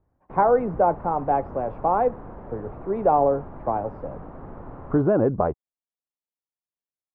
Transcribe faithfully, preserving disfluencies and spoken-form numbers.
Harrys.com backslash five for your three dollar trial set. Presented by